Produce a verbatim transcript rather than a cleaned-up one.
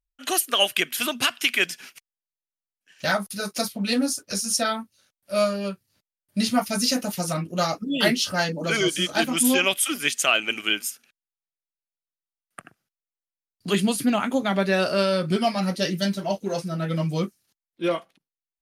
Kosten drauf gibt, für so ein Pappticket. Ja, das, das Problem ist, es ist ja äh, nicht mal versicherter Versand oder nee. Einschreiben oder so. Die, die musst du ja noch zusätzlich zahlen, wenn du willst. So, ich muss es mir noch angucken, aber der äh, Böhmermann hat ja Eventim auch gut auseinandergenommen wohl. Ja.